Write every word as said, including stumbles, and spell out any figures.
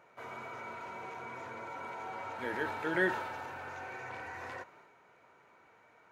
Dirt, dirt, dirt, dirt.